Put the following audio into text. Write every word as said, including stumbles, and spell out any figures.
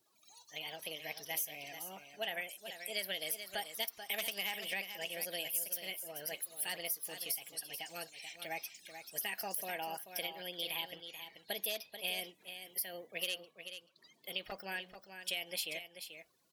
Like, I don't think a direct was necessary at all. Whatever, it, it is what it is. But that's everything that happened in direct, like, it was literally like six minutes, well, it was like five minutes and forty-two seconds or something like that long. Direct was not called for at all. Didn't really need to happen. But it did, and, and so we're getting, we're getting a new Pokemon, Pokemon Gen this year.